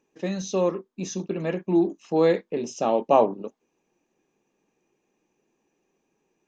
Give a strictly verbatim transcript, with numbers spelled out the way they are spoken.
Defensor y su primer club fue el São Paulo.